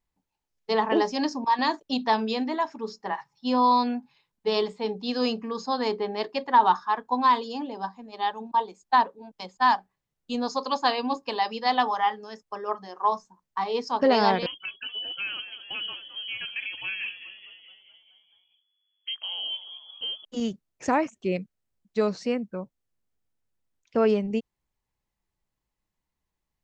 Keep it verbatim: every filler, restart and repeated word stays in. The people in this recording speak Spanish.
de las relaciones humanas y también de la frustración, del sentido incluso de tener que trabajar con alguien, le va a generar un malestar, un pesar. Y nosotros sabemos que la vida laboral no es color de rosa. A eso agrégale... Claro. Y, ¿sabes qué? Yo siento que hoy en día